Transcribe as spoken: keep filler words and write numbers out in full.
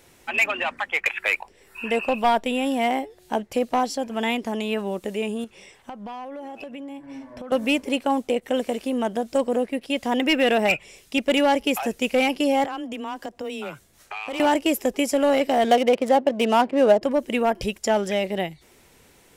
देखो बात यही है, अब थे पार्षद बनाए था ये वोट दे ही, अब बावलो है तो बिने थोड़ा भी तरीका टेकल करके मदद तो करो, क्योंकि ये थाने भी बेरो है कि परिवार की स्थिति कहें कि यार हम दिमाग का तो ही है, परिवार की स्थिति चलो एक अलग देखे जाए पर दिमाग भी हुआ है तो वो परिवार ठीक चल जाए करे।